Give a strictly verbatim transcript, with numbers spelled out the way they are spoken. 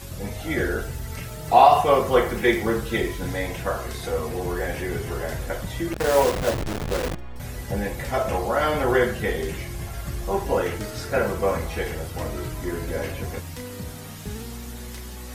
And here, off of like the big rib cage, the main carcass. So what we're going to do is we're going to cut two barrel cuts this way, and then cut around the rib cage. Hopefully, this is kind of a bony chicken. It's one of those beard guy chickens.